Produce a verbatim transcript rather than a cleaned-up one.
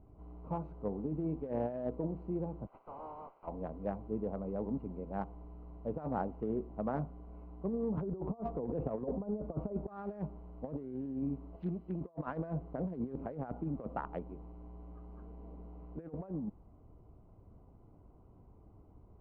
Costco 呢啲嘅公司咧，多窮人㗎，你哋係咪有咁情形啊？第三環市係咪？咁去到 Costco 嘅時候，六蚊一個西瓜咧，我哋見見過買咩？梗係要睇下邊個大嘅。你六蚊唔